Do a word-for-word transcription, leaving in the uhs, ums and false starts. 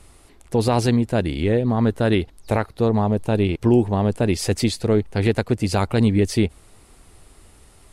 To zázemí tady je, máme tady traktor, máme tady pluh, máme tady secistroj, takže takové ty základní věci.